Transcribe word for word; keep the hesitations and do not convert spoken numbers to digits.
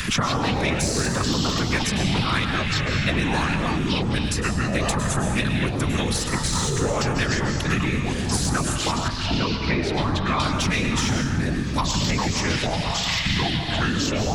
Charlie Bates stumbled up against him behind him, and in that moment, they took from him with the most extraordinary rapidity. Snuffbox, no case watch, God change, and pocket handkerchief. No case watch.